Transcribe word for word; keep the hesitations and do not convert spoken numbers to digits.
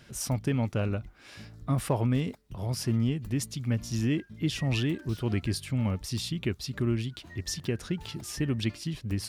Santé mentale. Informer, renseigner, déstigmatiser, échanger autour des questions psychiques, psychologiques et psychiatriques, c'est l'objectif des